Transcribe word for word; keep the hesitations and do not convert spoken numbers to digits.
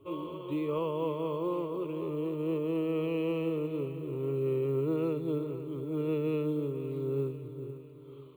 دیار